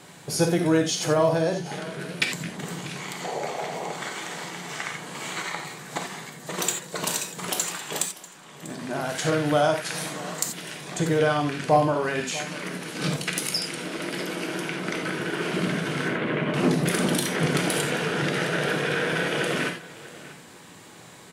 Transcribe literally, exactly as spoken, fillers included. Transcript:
Pacific Ridge Trailhead. And uh, turn left to go down Bomber Ridge.